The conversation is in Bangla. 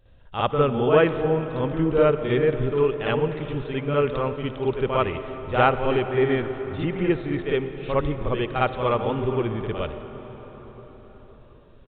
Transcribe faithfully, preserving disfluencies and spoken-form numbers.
আপনার মোবাইল ফোন, কম্পিউটার প্লেনের ভেতর এমন কিছু সিগন্যাল ট্রান্সমিট করতে পারে যার ফলে প্লেনের জিপিএস সিস্টেম সঠিকভাবে কাজ করা বন্ধ করে দিতে পারে।